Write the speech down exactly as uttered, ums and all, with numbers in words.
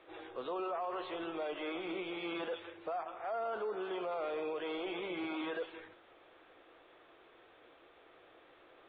ذو العرش المجيد فعال لما يريد